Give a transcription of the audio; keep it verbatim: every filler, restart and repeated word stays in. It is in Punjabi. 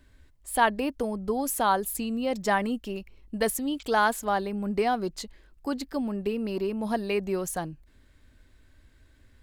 ਸਾਡੇ ਤੋਂ ਦੋ ਸਾਲ ਸੀਨੀਅਰ ਜਾਣੀ ਕੇ ਦਸਵੀਂ ਕਲਾਸ ਵਾਲੇ ਮੁੰਡਿਆਂ ਵਿਚ ਕੁੱਝ ਕੁ ਮੁੰਡੇ ਮੇਰੇ ਮੁਹੱਲੇ ਦਿਓ ਸਨ.